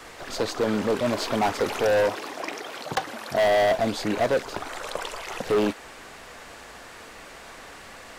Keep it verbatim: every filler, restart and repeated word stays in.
system in a schematic for uh, M C Edit. The